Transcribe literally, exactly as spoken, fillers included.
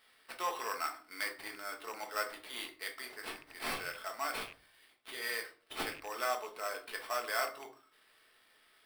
Ταυτόχρονα με την τρομοκρατική επίθεση της Χαμάς και σε πολλά από τα κεφάλαια του